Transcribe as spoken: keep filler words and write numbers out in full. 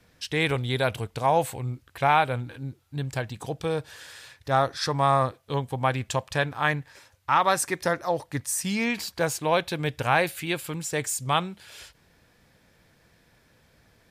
steht und jeder drückt drauf und klar, dann nimmt halt die Gruppe da schon mal irgendwo mal die Top Ten ein. Aber es gibt halt auch gezielt, dass Leute mit drei, vier, fünf, sechs Mann